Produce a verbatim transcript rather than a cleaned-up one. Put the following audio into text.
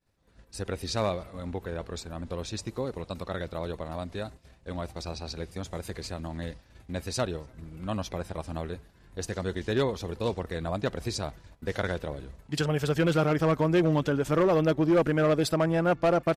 Se precisaba un buque de aproximamento logístico e, polo tanto, carga de traballo para Navantia, e unha vez pasadas as eleccións parece que xa non é necesario, non nos parece razonable este cambio de criterio, sobre todo porque Navantia precisa de carga de traballo. Dichas manifestaciones las realizaba Conde en un hotel de Ferrol, a donde acudió a primera hora de esta mañana para